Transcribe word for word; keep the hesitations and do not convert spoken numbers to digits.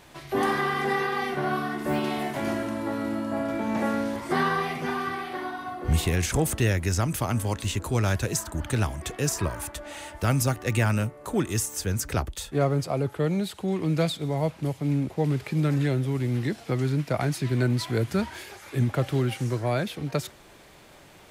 Michael Schruff, der gesamtverantwortliche Chorleiter, ist gut gelaunt. Es läuft. Dann sagt er gerne, cool ist's, wenn's klappt. Ja, wenn's alle können, ist cool. Und dass überhaupt noch einen Chor mit Kindern hier in Solingen gibt, weil wir sind der einzige Nennenswerte im katholischen Bereich. Und das